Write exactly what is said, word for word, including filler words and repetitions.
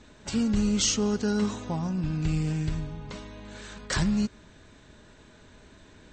听你说的谎言，看你